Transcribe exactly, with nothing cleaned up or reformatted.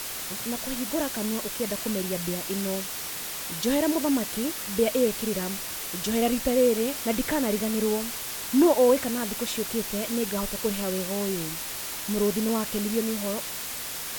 na kuhingura kanua ukienda kumeria mbia ino. Njohera muthamaki mbia iyo ikirira. Njohera rita riri na ndikanariganirwo. No owe kana thiku ciukite ningahota kuriha wega uyu. Muruthi ni wake nilio ni horo